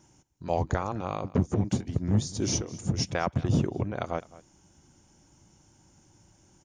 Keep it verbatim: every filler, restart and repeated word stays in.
Morgana bewohnte die mystische und für Sterbliche unerreichbare